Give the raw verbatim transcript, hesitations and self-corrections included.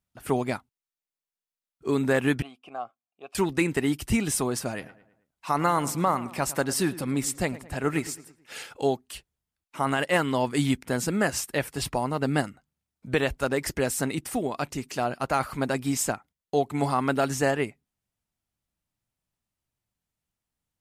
fråga. Under rubrikerna "Jag trodde inte det gick till så i Sverige", "Han och hans man kastades ut som misstänkt terrorist" och "Han är en av Egyptens mest efterspanade män", berättade Expressen i två artiklar att Ahmed Agisa och Mohammed Al-Zeri